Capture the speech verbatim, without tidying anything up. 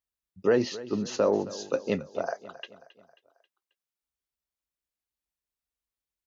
braced themselves for impact.